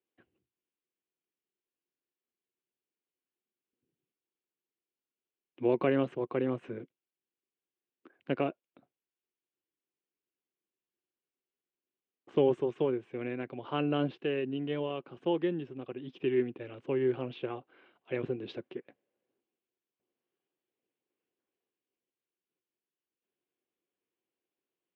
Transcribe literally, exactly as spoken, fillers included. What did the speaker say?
わかります、わかります。なんか、そうそうそうですよね。なんかもう氾濫して人間は仮想現実の中で生きてるみたいな、そういう話はありませんでしたっけ？